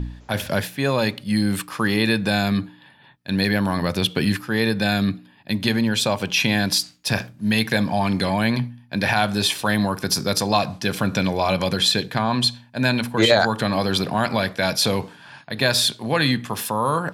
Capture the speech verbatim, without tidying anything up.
I, f- I feel like you've created them, and maybe I'm wrong about this, but you've created them and given yourself a chance to make them ongoing and to have this framework that's that's a lot different than a lot of other sitcoms. And then, of course, yeah. you've worked on others that aren't like that. So I guess, what do you prefer?